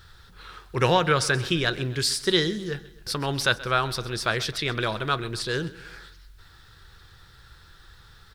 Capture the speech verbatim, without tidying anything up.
Och då har du alltså en hel industri som omsätter, vad omsätter i Sverige? tjugotre miljarder, möbelindustrin.